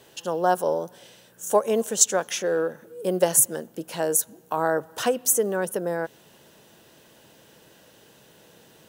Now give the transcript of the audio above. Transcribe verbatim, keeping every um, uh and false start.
level for infrastructure investment, because our pipes in North America